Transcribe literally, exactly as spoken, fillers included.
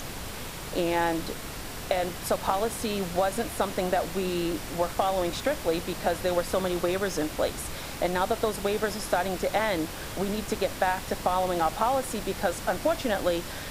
And And so policy wasn't something that we were following strictly because there were so many waivers in place. And now that those waivers are starting to end, we need to get back to following our policy because, unfortunately,